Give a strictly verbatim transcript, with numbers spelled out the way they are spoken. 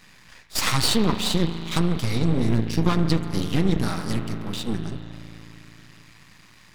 사심 없이 한 개인에는 주관적 의견이다 이렇게 보시면